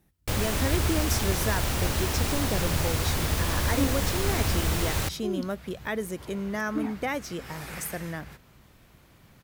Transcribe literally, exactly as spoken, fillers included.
Yankari Plains Reserve da ke cikin garin Bauchi a arewacin Najeriya shine mafi arzikin namun daji a ƙasar nan.